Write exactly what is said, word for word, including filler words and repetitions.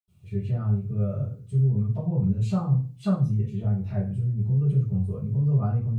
是这样一个，就是我们包括我们的上上级也是这样一个态度，就是你工作就是工作，你工作完了以后